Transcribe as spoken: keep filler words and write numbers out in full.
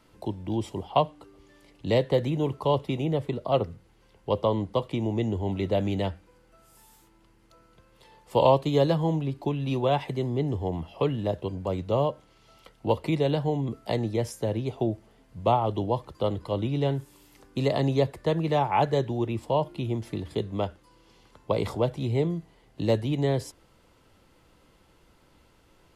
قدوس الحق، لا تدين القاتلين في الأرض وتنتقم منهم لدمنا. فأعطي لهم لكل واحد منهم حلة بيضاء، وقيل لهم أن يستريحوا بعد وقتا قليلا إلى أن يكتمل عدد رفاقهم في الخدمة وإخوتهم الذين